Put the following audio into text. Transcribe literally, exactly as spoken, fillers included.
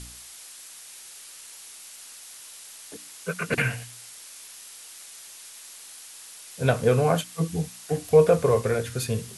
Não, eu não acho que foi por, por conta própria, né? Tipo assim,